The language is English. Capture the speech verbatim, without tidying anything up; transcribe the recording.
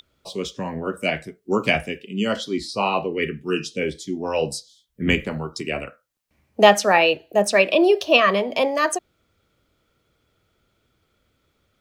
also a strong work ethic, work ethic, and you actually saw the way to bridge those two worlds and make them work together. That's right. That's right. And you can. And, and that's